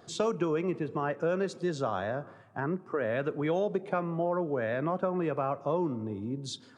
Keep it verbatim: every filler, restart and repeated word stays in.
So doing, it is my earnest desire and prayer that we all become more aware not only of our own needs,